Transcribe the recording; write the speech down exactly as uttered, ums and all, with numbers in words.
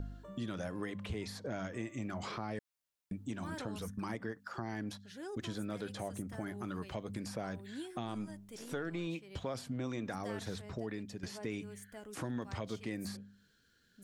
you know, that rape case uh, in, in Ohio. You know, in terms of migrant crimes, which is another talking point on the Republican side. Um, thirty plus million dollars has poured into the state from Republicans